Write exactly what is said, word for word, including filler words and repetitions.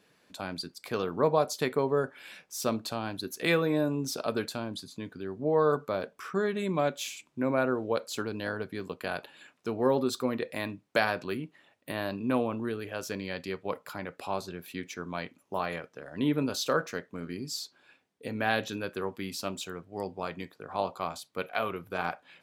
Sometimes it's killer robots take over, sometimes it's aliens, other times it's nuclear war, but pretty much no matter what sort of narrative you look at, the world is going to end badly, and no one really has any idea of what kind of positive future might lie out there. And even the Star Trek movies imagine that there will be some sort of worldwide nuclear holocaust, but out of that